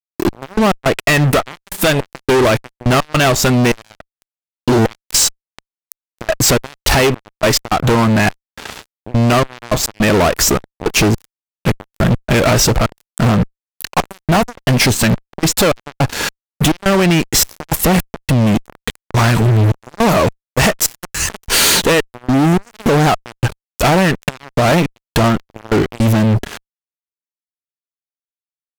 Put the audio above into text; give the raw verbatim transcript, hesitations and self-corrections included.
like, and the thing do like no one else in there likes. So the table they start doing that, no one else in there likes them, which is a good thing, I, I suppose. Um, another interesting place to, uh, do you know any South African music? Like, whoa, that's that's real out there. I don't, I don't know even